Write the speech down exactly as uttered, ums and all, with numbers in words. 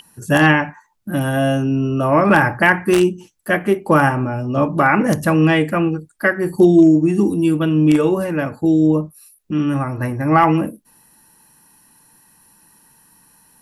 Thực ra à, nó là các cái các cái quà mà nó bán ở trong ngay trong các cái khu, ví dụ như Văn Miếu hay là khu ừ, Hoàng Thành Thăng Long ấy.